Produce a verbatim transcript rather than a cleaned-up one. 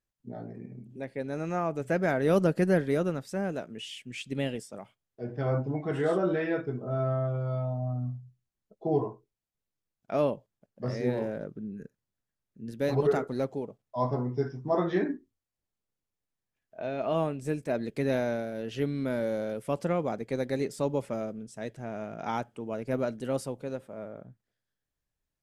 يعني لكن ان انا اقعد اتابع رياضة كده، الرياضة نفسها لا، مش مش دماغي الصراحة. انت انت ممكن رياضة اللي هي تبقى كورة اه. بس يبقى. آه، بن- بالنسبة لي طب المتعة كلها كورة. اه طب انت تتمرن جيم؟ اه آه، نزلت قبل كده جيم آه، فترة، بعد كده جالي إصابة، فمن ساعتها قعدت، وبعد كده بقى الدراسة وكده، ف